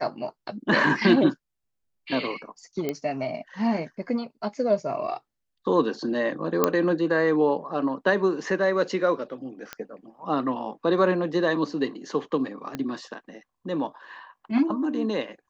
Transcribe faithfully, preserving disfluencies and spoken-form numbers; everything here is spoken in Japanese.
感もあってなるほど、好きでしたね。はい、逆に松原さんは？そうですね、我々の時代もあのだいぶ世代は違うかと思うんですけども、あの我々の時代もすでにソフト面はありましたね。でもあんまりね、